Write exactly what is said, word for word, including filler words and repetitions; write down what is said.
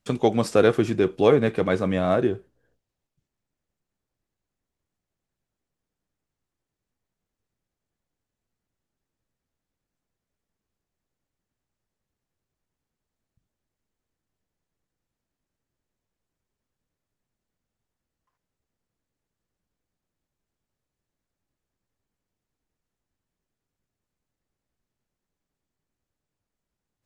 com algumas tarefas de deploy, né, que é mais a minha área.